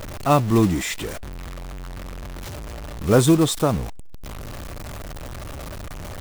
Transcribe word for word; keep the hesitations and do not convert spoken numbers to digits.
a bludiště. Vlezu do stanu.